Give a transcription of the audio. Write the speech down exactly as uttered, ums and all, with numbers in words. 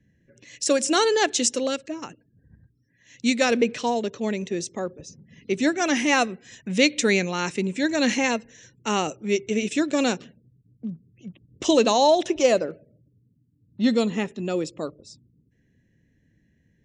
So it's not enough just to love God. You got to be called according to His purpose. If you're going to have victory in life, and if you're going to have, uh, if you're going to pull it all together, you're going to have to know His purpose.